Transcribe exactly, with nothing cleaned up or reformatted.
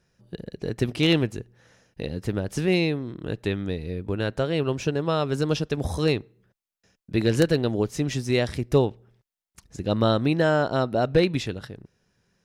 אתם מכירים את זה. אתם מעצבים, אתם בוני אתרים, לא משנה מה, וזה מה שאתם מוכרים. בגלל זה אתם גם רוצים שזה יהיה הכי טוב. זה גם המין הבייבי שלכם.